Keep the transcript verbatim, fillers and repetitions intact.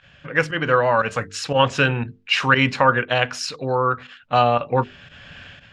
I guess maybe there are. It's like Swanson, Trade Target X, or uh, or